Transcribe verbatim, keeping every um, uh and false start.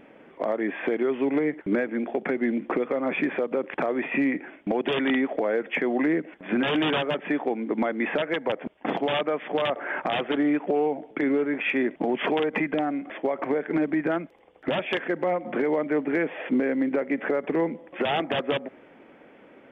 არის სერიოზული მევიმყოფები ქვეყანაში, სადაც თავისი მოდელი იყო აერჩეული, ძნელი რაღაც იყო მისაღებად, სხვა და სხვა აზრი იყო პირველ რიგში უცხოეთიდან, სხვა ქვეყნებიდან. რა შეხება დღევანდელ დღეს მე მინდა გითხრათ, რომ ძალიან დაძაბული